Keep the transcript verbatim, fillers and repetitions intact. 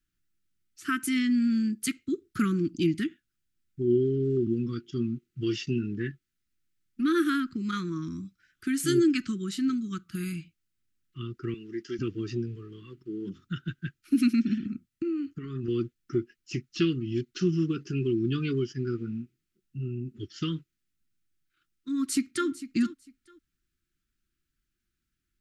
사진 찍고 그런 일들. 오, 뭔가 좀 멋있는데? 마하, 고마워. 글 쓰는 어. 게 더 멋있는 것 같아. 아, 그럼 우리 둘 다 멋있는 걸로 하고. 그럼 뭐 그 직접 유튜브 같은 걸 운영해 볼 생각은 음, 없어? 어, 직접, 직접, 유, 직접.